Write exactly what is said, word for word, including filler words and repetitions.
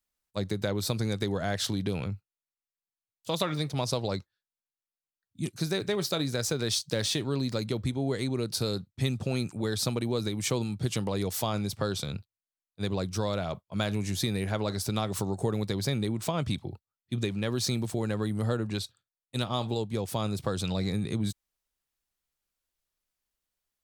Like that, that was something that they were actually doing. So I started to think to myself, like, because there, there were studies that said that, sh- that shit really, like, yo, people were able to, to pinpoint where somebody was. They would show them a picture and be like, yo, find this person. And they would, like, draw it out. Imagine what you've seen. They'd have, like, a stenographer recording what they were saying. They would find people. People they've never seen before, never even heard of, just in an envelope, yo, find this person. Like, and it was...